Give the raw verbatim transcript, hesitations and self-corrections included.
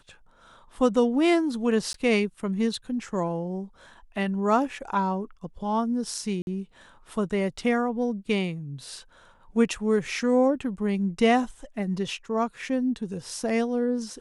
for the winds would escape from his control and rush out upon the sea for their terrible games, which were sure to bring death and destruction to the sailors